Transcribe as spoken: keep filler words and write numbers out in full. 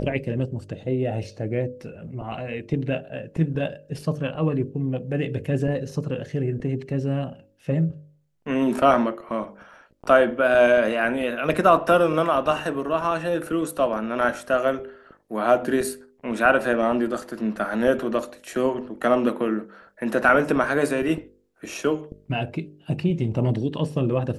تراعي كلمات مفتاحيه، هاشتاجات، مع تبدا تبدا السطر الاول يكون بادئ بكذا، السطر الاخير ينتهي بكذا، فاهم؟ امم فاهمك اه. طيب آه، يعني انا كده هضطر ان انا اضحي بالراحه عشان الفلوس طبعا، ان انا هشتغل وهدرس ومش عارف هيبقى عندي ضغطة امتحانات وضغطة شغل والكلام ده كله. انت اتعاملت مع حاجه زي دي في الشغل؟ ما أكيد, اكيد انت مضغوط اصلا لوحدك